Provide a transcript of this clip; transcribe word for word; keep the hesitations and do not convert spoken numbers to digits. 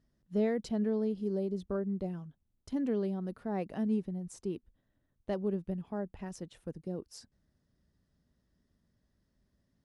There tenderly he laid his burden down, tenderly on the crag uneven and steep, that would have been hard passage for the goats.